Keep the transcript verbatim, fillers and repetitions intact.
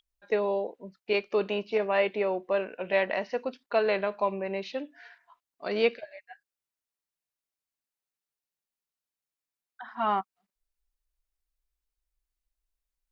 हो केक तो नीचे व्हाइट या ऊपर रेड ऐसे कुछ कर लेना कॉम्बिनेशन। और ये कर लेना। हाँ